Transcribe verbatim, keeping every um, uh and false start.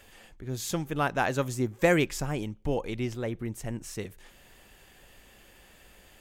because something like that is obviously very exciting, but it is labour intensive.